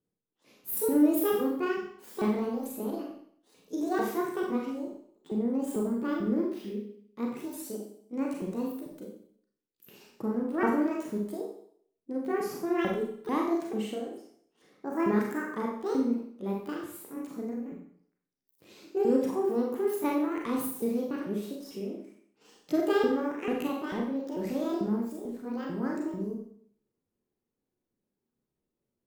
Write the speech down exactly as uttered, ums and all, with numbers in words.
Si nous ne savons pas faire la vaisselle, il y a fort à parier que nous ne saurons pas non plus apprécier notre tasse de thé. Quand nous boirons notre thé, nous penserons à des tas d'autres choses, remarquant à peine la tasse entre nos mains. Nous nous trouvons constamment assurés par le futur, totalement incapables de réellement vivre la moindre nuit.